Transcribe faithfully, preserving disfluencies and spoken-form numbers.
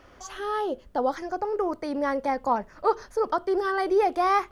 ใช่แต่ว่าฉันก็ต้องดูทีมงานแกก่อนเออสรุปเอาทีมงานอะไรดีอะแก